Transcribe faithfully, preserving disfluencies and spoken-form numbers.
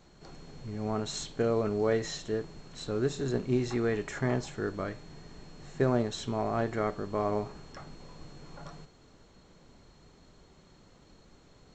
You don't want to spill and waste it. So this is an easy way to transfer by filling a small eyedropper bottle